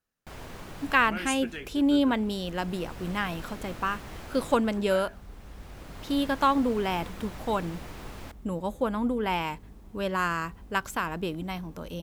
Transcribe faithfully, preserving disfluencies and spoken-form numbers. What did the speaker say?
การให้ที่นี่มันมีระเบียบวินัยเข้าใจปะคือคนมันเยอะพี่ก็ต้องดูแลทุกๆคนหนูก็ควรต้องดูแลเวลารักษาระเบียบวินัยของตัวเอง